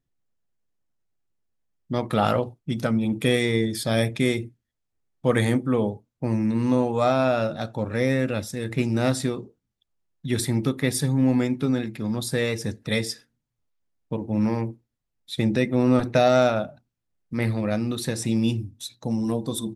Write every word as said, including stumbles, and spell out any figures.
No, claro. Y también que sabes que, por ejemplo, cuando uno va a correr, a hacer gimnasio, yo siento que ese es un momento en el que uno se desestresa, porque uno siente que uno está mejorándose a sí mismo, es como un autosup